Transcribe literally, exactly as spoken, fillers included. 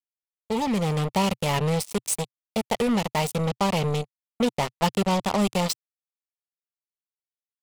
Puhuminen on tärkeää myös siksi, että ymmärtäisimme paremmin, mitä väkivalta oikeasti